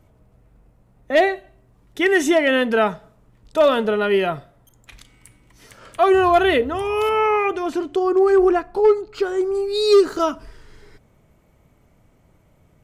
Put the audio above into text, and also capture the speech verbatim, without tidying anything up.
¿Eh? ¿Quién decía que no entra? Todo entra en la vida. ¡Ay, no lo agarré! ¡No! Tengo que hacer todo nuevo, la concha de mi vieja.